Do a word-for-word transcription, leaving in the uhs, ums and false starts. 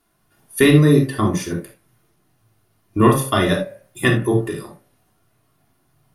Findlay Township, North Fayette, and Oakdale.